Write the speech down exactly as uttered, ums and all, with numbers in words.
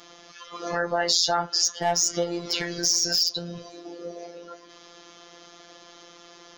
whereby shocks cascade through the system.